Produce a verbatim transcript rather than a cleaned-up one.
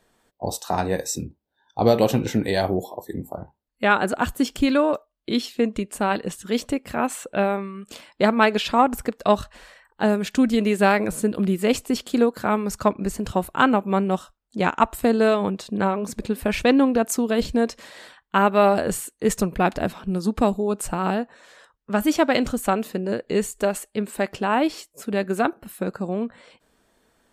Australier essen. Aber Deutschland ist schon eher hoch auf jeden Fall. Ja, also achtzig Kilo, ich finde, die Zahl ist richtig krass. Ähm, wir haben mal geschaut, es gibt auch ähm, Studien, die sagen, es sind um die sechzig Kilogramm. Es kommt ein bisschen drauf an, ob man noch ja Abfälle und Nahrungsmittelverschwendung dazu rechnet. Aber es ist und bleibt einfach eine super hohe Zahl. Was ich aber interessant finde, ist, dass im Vergleich zu der Gesamtbevölkerung